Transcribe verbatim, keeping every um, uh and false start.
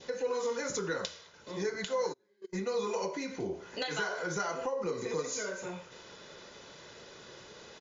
followers on Instagram. Mm. Here we go. He knows a lot of people. No, is that is that a problem? Because